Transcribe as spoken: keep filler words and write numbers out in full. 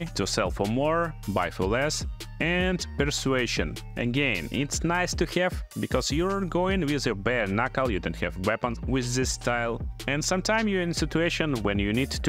to sell for more, buy for less, and persuasion. Again, it's nice to have, because you're going with a bare knuckle, you don't have weapons with this style, and sometimes you're in a situation when you need to